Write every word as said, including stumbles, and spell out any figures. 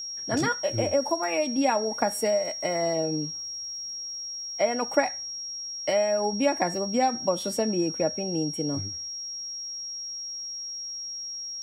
na na e ko ba ye di a wo ka se em e no kre eh obi aka se obi a bo so se me ekua pin ni nti no